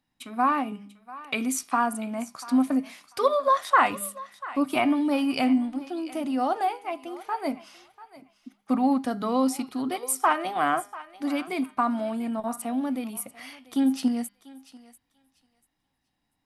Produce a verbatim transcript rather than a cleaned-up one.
vai, eles fazem, né? Costuma fazer. Tudo lá faz. Porque é no meio, é muito no interior, né? Aí tem que fazer. Fruta, doce, tudo eles fazem lá do jeito deles. Pamonha, nossa, é uma delícia. Quentinhas.